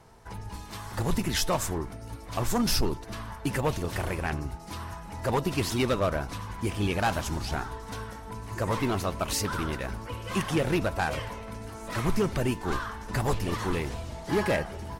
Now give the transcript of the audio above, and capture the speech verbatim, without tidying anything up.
Que voti Cristòfol, al fons sud, i que voti el carrer Gran. Que voti qui es lleva d'hora i a qui li agrada esmorzar. Que votin els del tercer primera i qui arriba tard. Que voti el perico, que voti el culer. I aquest,